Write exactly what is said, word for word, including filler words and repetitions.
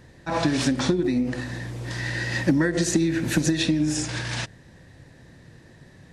Doctors, including emergency physicians,